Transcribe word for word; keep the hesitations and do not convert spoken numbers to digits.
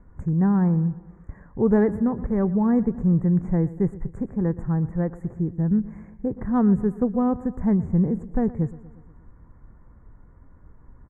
nine. Although it's not clear why the kingdom chose this particular time to execute them, it comes as the world's attention is focused